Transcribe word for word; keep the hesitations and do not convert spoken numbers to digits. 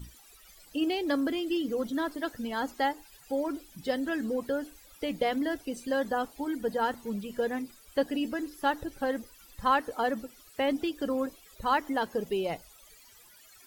इ'नें नंबरें गी योजना च रक्खने आस्तै फोर्ड, जनरल मोटर्स ते डेमलर किसलर दा कुल बजार पूंजीकरण तकरीबन सट्ठ खरब ठाठ अरब पैंत्ती करोड़ ठाठ लक्ख रपेऽ ऐ।